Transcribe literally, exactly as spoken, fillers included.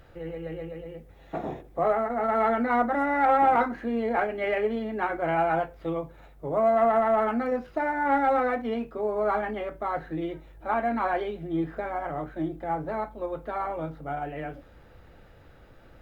Până Avram și Anelina Grațu, он садику они пошли, одна из них хорошенько заплуталась в лес.